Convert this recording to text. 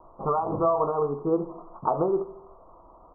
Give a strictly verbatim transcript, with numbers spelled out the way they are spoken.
Tyrannosaur when I was a kid. I made it